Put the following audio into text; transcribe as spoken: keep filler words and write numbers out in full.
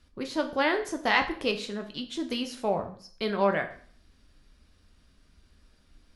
We shall glance at the application of each of these forms in order.